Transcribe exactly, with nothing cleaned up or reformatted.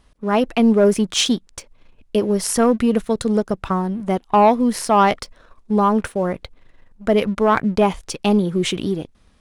ripe and rosy-cheeked. It was so beautiful to look upon that all who saw it longed for it, but it brought death to any who should eat it.